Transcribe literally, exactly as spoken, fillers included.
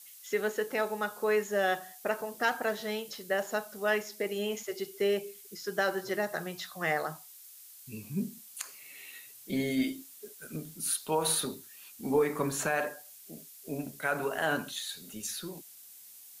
Se você tem alguma coisa para contar para a gente dessa tua experiência de ter estudado diretamente com ela. Uhum. E posso, vou começar um bocado antes disso.